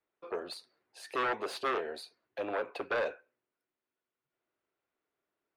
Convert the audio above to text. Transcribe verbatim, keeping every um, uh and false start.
slippers, scaled the stairs, and went to bed.